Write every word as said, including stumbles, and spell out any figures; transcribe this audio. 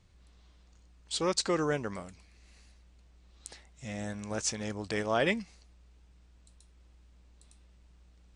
So let's go to render mode and let's enable daylighting.